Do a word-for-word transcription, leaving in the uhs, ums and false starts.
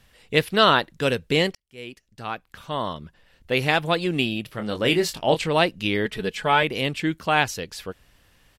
If not, go to bent gate dot com. They have what you need, from the latest ultralight gear to the tried and true classics for